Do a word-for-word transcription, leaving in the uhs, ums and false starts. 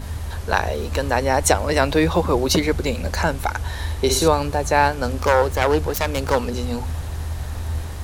来跟大家讲了讲对于《后会无期》这部电影的看法，也希望大家能够在微博下面跟我们进行